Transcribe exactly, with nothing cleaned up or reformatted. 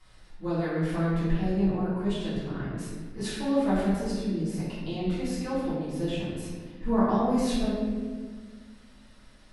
whether referring to pagan or Christian times, is full of references to music and to skillful musicians who are always spreading